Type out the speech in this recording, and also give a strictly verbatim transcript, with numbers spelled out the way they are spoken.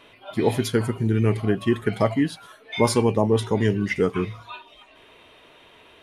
die offiziell verkündete Neutralität Kentuckys, was aber damals kaum erwünscht wurde.